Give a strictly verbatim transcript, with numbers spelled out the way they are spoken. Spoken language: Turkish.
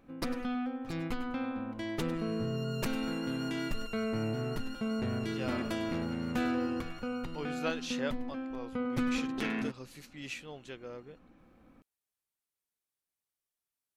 Ya o yüzden şey yapmak lazım. Büyük şirkette hafif bir işin olacak abi.